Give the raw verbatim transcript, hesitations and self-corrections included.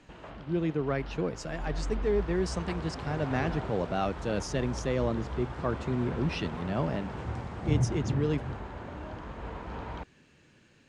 really the right choice. I, I just think there there is something just kind of magical about uh, setting sail on this big cartoony ocean, you know, and it's it's really